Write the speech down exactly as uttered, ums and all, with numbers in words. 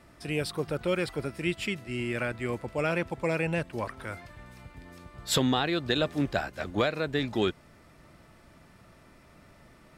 Nostri ascoltatori e ascoltatrici di Radio Popolare e Popolare Network. Sommario della puntata: Guerra del Golfo.